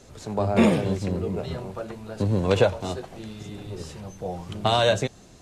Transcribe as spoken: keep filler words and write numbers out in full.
persembahan sebelum ni yang paling last mm-hmm. di Singapura. Ah ya.